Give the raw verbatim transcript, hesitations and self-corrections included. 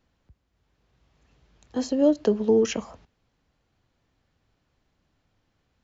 звезды в лужах